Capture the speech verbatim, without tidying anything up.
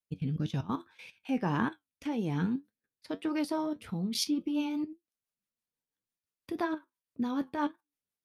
되는 거죠. 해가 太阳 서쪽에서 从西边 뜨다, 나왔다.